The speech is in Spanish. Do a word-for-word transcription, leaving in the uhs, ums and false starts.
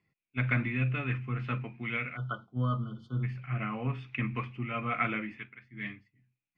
La candidata de Fuerza Popular atacó a Mercedes Araoz, quien postulaba a la vicepresidencia.